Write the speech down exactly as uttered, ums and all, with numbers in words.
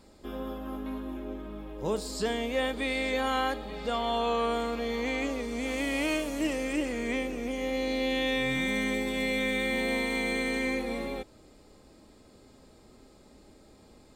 غصه بیاد داری